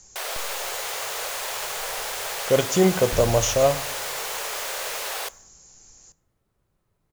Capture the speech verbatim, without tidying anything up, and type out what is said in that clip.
картинка тамаша